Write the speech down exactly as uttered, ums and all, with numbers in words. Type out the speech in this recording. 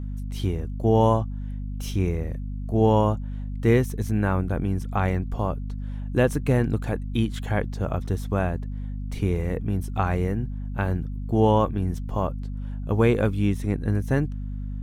铁锅, 铁锅. This is a noun that means iron pot. Let's again look at each character of this word. 铁 means iron and 锅 means pot. A way of using it in a sentence.